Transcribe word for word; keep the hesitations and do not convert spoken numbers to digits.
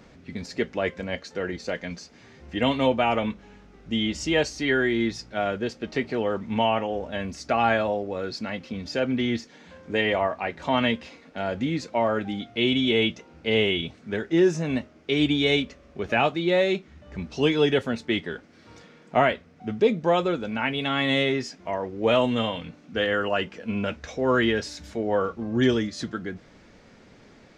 You can skip like the next thirty seconds if you don't know about them. The C S series, uh, this particular model and style was nineteen seventies. They are iconic. Uh, these are the eighty-eight A. There is an eighty-eight without the A, completely different speaker. All right, the big brother, the ninety-nine A's, are well known. They're like notorious for really super good